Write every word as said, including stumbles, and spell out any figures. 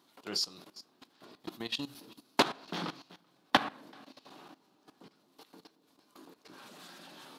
there's some information.